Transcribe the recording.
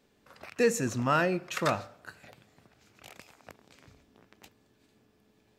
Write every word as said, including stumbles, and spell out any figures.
This is my truck.